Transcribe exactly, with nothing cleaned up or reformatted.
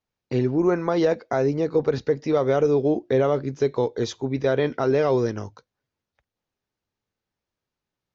Helburuen mailak adineko perspektiba behar dugu erabakitzeko eskubidearen alde gaudenok.